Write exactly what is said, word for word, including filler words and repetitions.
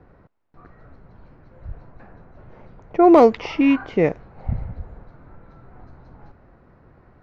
Чего молчите?